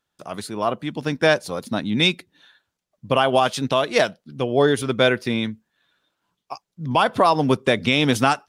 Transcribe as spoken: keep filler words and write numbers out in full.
Obviously, a lot of people think that, so that's not unique. But I watched and thought, yeah, the Warriors are the better team. Uh, my problem with that game is not